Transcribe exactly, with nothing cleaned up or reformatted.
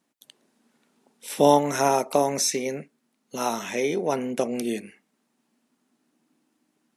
放下鋼線拿起運動員